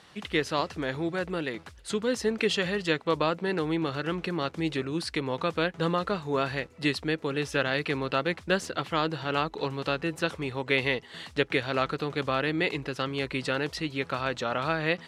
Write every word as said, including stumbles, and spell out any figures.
के साथ मैं हूं उबैद मलिक। सुबह सिंध के शहर जैकबाबाद में नौवीं मुहर्रम के मातमी जुलूस के मौका पर धमाका हुआ है, जिसमें पुलिस ज़राए के मुताबिक दस अफराद हलाक और मुतादिद जख्मी हो गए हैं, जबकि हलाकतों के बारे में इंतजामिया की जानिब से ये कहा जा रहा है